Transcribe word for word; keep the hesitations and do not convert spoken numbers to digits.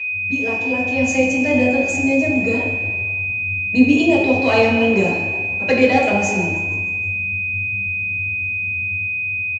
Bi, laki-laki yang saya cinta datang ke sini aja enggak? Bibi ingat waktu ayah meninggal? Apa dia datang ke sini?